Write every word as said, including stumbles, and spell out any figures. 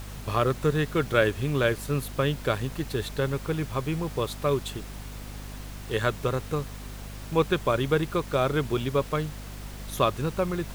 ଭାରତରେ ଏକ driving licence ପାଇଁ କାହିଁକି ଚେଷ୍ଟା ନକଲି ଭାବି ମୁଁ ପସ୍ତାଉଛି। ଏହାଦ୍ୱାରା ତ ମୋତେ ପାରିବାରିକ କାର୍‌ରେ ବୁଲିବା ପାଇଁ ସ୍ୱାଧୀନତା ମିଳିଥାନ୍ତା।